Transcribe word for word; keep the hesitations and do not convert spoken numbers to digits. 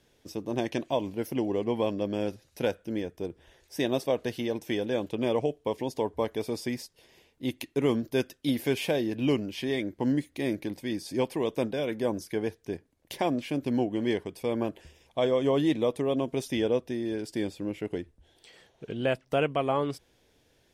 Så den här kan aldrig förlora. Då vann den med trettio meter. Senast var det helt fel egentligen. När jag hoppade från startbacka så sist gick runt ett i för sig lunchgäng på mycket enkelt vis. Jag tror att den där är ganska vettig. Kanske inte mogen V sjuttiofem, men ja, jag, jag gillar hur den har presterat i Stenströmers regi. Lättare balans